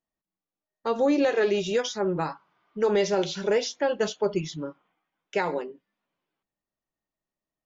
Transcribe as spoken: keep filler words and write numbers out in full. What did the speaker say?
Avui la religió se'n va, només els resta el despotisme. Cauen.